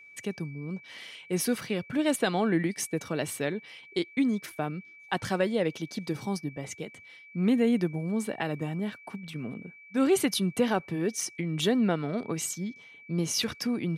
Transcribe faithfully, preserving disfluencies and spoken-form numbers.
au monde et s'offrir plus récemment le luxe d'être la seule et unique femme à travailler avec l'équipe de France de basket, médaillée de bronze à la dernière Coupe du Monde. Doris est une thérapeute, une jeune maman aussi, mais surtout une